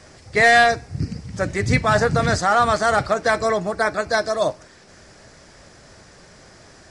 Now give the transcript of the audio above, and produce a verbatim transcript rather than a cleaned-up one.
કે તિથિ પાછળ તમે સારામાં સારા ખર્ચા કરો, મોટા ખર્ચા કરો,